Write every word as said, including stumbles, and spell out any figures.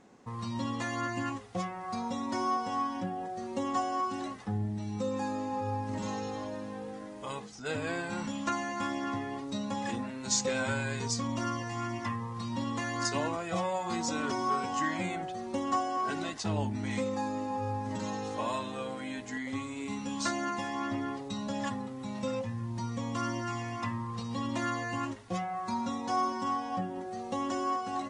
Up there in the skies, it's all I always ever dreamed, and they told me, follow your dreams.